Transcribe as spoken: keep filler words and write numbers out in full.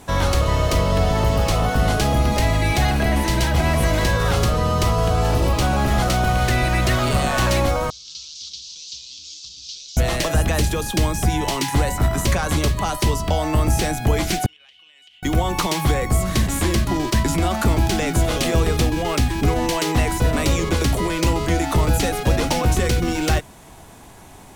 Just want to see you undressed. The scars in your past was all nonsense, boy. If it's you want convex, simple, it's not complex. Girl, you're the one, no one next. Now you be the queen, no beauty contest, but they all check me like.